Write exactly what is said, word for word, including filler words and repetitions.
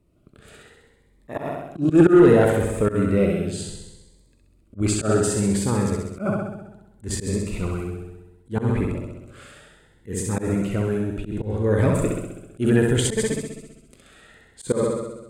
Uh, literally after thirty days, we started seeing signs like, oh, this isn't killing young people. It's not even killing people who are healthy, even if they're sixty. So